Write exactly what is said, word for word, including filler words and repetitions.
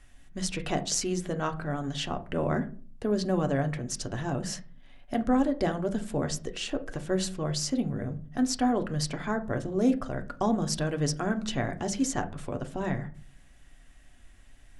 Mister Ketch seized the knocker on the shop door, there was no other entrance to the house, and brought it down with a force that shook the first-floor sitting-room and startled Mister Harper, the lay clerk, almost out of his armchair as he sat before the fire.